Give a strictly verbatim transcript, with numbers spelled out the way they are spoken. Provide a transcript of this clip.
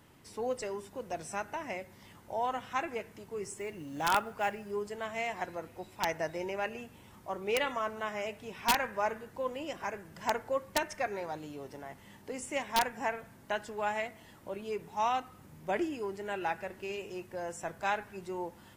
सोच है उसको दर्शाता है और हर व्यक्ति को इससे लाभकारी योजना है, हर वर्ग को फायदा देने वाली, और मेरा मानना है कि हर वर्ग को नहीं हर घर को टच करने वाली योजना है। तो इससे हर घर टच हुआ है और ये बहुत बड़ी योजना ला करके एक सरकार की जो